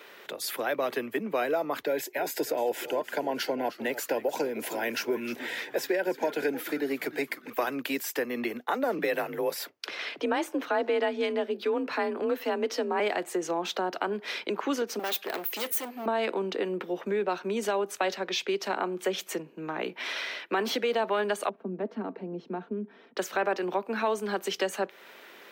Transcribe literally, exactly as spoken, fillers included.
Das Freibad in Winnweiler macht als erstes auf. Dort kann man schon ab nächster Woche im Freien schwimmen. S W R-Reporterin Friederike Pick, wann geht's denn in den anderen Bädern los? Die meisten Freibäder hier in der Region peilen ungefähr Mitte Mai als Saisonstart an. In Kusel zum Beispiel am vierzehnten Mai und in Bruchmühlbach-Miesau zwei Tage später am sechzehnten Mai. Manche Bäder wollen das auch vom Wetter abhängig machen. Das Freibad in Rockenhausen hat sich deshalb